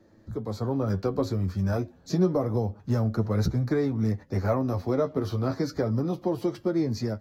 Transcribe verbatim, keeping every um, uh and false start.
que pasaron a la etapa semifinal. Sin embargo, y aunque parezca increíble, dejaron afuera personajes que al menos por su experiencia